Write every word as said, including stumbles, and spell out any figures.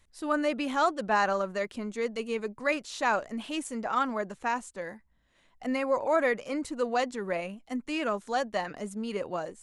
So when they beheld the battle of their kindred, they gave a great shout and hastened onward the faster. And they were ordered into the wedge array, and Thiodulf led them as meet it was.